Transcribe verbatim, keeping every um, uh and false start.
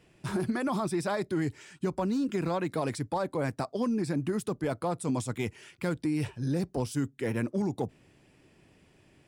Menohan siis äityi jopa niinkin radikaaliksi paikoin, että Onnisen dystopia katsomossakin käytiin leposykkeiden ulko...